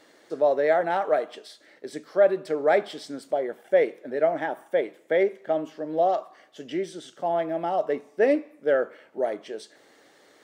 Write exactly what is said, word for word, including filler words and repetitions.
of all, they are not righteous. It's accredited to righteousness by your faith, and they don't have faith. Faith comes from love. So Jesus is calling them out. They think they're righteous.